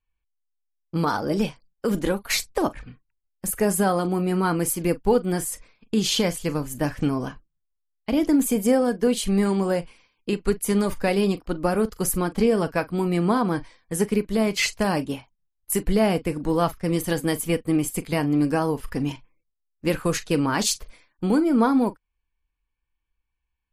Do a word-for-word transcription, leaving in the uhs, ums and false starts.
«Мало ли, вдруг шторм», — сказала Муми-мама себе под нос и счастливо вздохнула. Рядом сидела дочь Мюмлы и, подтянув колени к подбородку, смотрела, как Муми-мама закрепляет штаги, цепляет их булавками с разноцветными стеклянными головками. Верхушки мачт Муми-маму